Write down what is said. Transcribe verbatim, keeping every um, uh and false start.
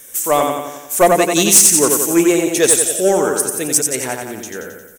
from, from the east who were fleeing just horrors, the things that they had to endure.